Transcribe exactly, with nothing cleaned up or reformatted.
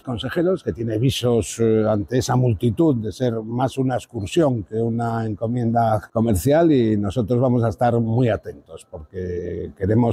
consejeros, que tiene visos eh, ante esa multitud de ser más una excursión que una encomienda comercial, y nosotros vamos a estar muy atentos porque queremos